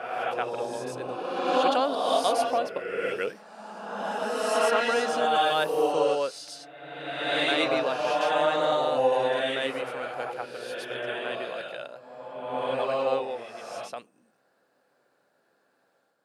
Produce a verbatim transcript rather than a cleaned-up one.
capitals in the world, which I was, I was surprised by. Really? For some reason, I thought maybe like a China, or maybe from a per capita perspective, maybe like a Monaco or some